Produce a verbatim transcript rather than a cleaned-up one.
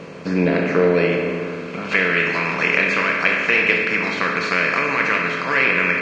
naturally very lonely. And so I, I think if people start to say, oh, my job is great, and they